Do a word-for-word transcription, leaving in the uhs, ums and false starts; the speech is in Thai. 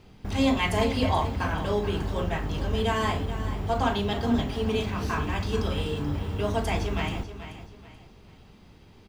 ถ้าอย่างนั้นจะให้พี่ออกตามโดบีกคนแบบนี้ก็ไม่ได้เพราะตอนนี้มันก็เหมือนพี่ไม่ได้ทำตามหน้าที่ตัวเองโดเข้าใจใช่ไหม